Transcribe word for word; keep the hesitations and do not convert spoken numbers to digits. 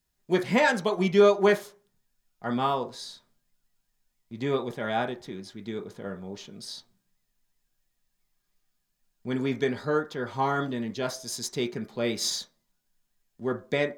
with hands, but we do it with our mouths. We do it with our attitudes. We do it with our emotions. When we've been hurt or harmed and injustice has taken place, we're bent